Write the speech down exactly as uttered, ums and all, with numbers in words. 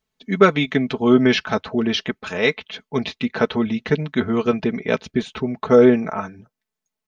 Überwiegend römisch-katholisch geprägt und die Katholiken gehören dem Erzbistum Köln an.